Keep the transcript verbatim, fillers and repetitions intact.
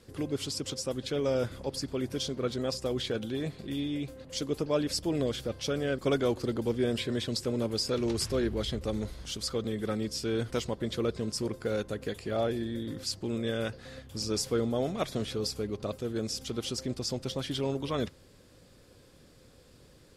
Kluby, wszyscy przedstawiciele opcji politycznych w Radzie Miasta usiedli i przygotowali wspólne oświadczenie. Kolega, u którego bawiłem się miesiąc temu na weselu, stoi właśnie tam przy wschodniej granicy. Też ma pięcioletnią córkę, tak jak ja, i wspólnie ze swoją mamą martwią się o swojego tatę, więc przede wszystkim to są też nasi zielonogórzanie.